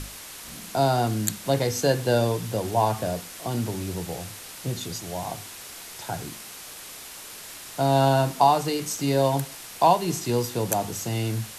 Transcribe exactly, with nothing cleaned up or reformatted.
Um, like I said, though, the lockup, unbelievable. It's just locked tight. Um, Oz eight steel. All these steels feel about the same.